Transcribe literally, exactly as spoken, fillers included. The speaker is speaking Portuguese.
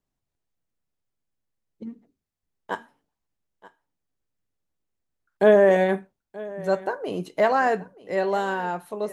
É, exatamente. Ela, ela falou